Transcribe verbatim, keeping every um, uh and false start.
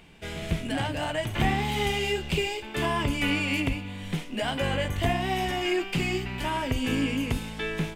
流れて行きたい流れて行きたい